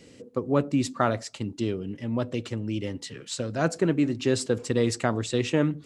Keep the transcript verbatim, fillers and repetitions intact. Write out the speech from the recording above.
but what these products can do and, and what they can lead into. So that's going to be the gist of today's conversation.